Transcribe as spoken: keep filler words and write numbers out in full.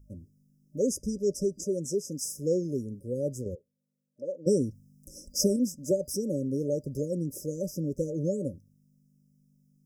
And most people take transition slowly and gradually. Not me. Change drops in on me like a blinding flash and without warning.